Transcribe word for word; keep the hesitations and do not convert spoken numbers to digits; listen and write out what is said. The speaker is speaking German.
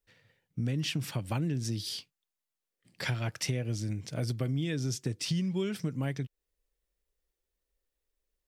Menschen verwandeln sich Charaktere sind. Also bei mir ist es der Teen Wolf mit Michael